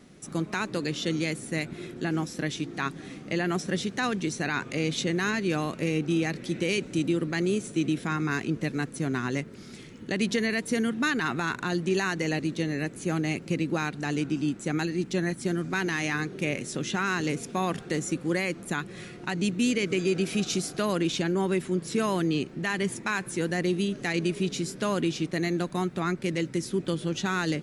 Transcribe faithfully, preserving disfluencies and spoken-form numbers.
Scontato che scegliesse la nostra città e la nostra città oggi sarà eh, scenario eh, di architetti, di urbanisti di fama internazionale. La rigenerazione urbana va al di là della rigenerazione che riguarda l'edilizia, ma la rigenerazione urbana è anche sociale, sport, sicurezza, adibire degli edifici storici a nuove funzioni, dare spazio, dare vita a edifici storici tenendo conto anche del tessuto sociale